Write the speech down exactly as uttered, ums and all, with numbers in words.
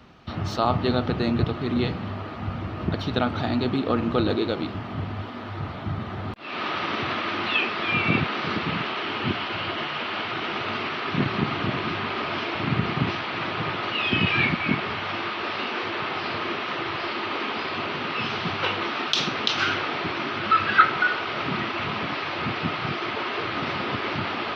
साफ़ जगह पे देंगे तो फिर ये अच्छी तरह खाएंगे भी और इनको लगेगा भी।